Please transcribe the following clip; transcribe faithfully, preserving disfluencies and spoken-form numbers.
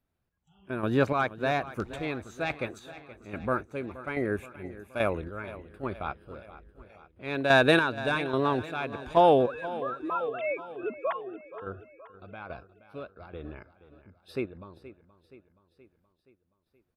And I was just like that for ten seconds, and it burnt through my fingers and fell to the ground, twenty-five foot. And uh, then I was dangling alongside the pole for about a foot right in there. See the bone.